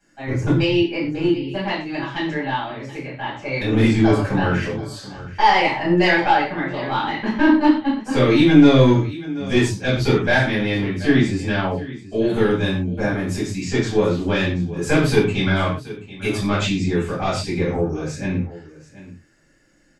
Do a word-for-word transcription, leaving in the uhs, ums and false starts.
Or so may it maybe sometimes even a hundred dollars to get that tape. It may be with commercials. Uh, yeah, and there was probably commercials on it. So even though this episode of Batman the Animated Series is now older than Batman sixty-six was when this episode came out, it's much easier for us to get hold of this. And